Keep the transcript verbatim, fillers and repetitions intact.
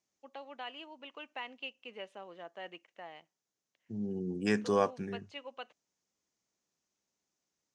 मोटा वो डालिए, वो बिल्कुल पैनकेक के जैसा हो जाता है, दिखता है। हम्म, ये तो तो आपने। बच्चे को पता